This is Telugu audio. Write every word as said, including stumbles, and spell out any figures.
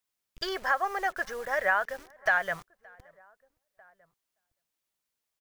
ఈ భవమునకు జూడ రాగం తాళం.